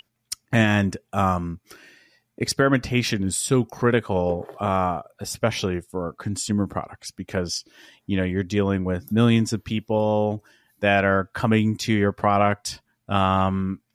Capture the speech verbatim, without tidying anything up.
And um, experimentation is so critical, uh, especially for consumer products, because, you know, you're dealing with millions of people that are coming to your product um,